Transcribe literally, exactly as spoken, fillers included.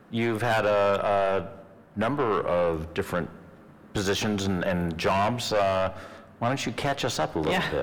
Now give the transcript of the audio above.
You've had a, a number of different positions and, and jobs. Uh, why don't you catch us up a little yeah.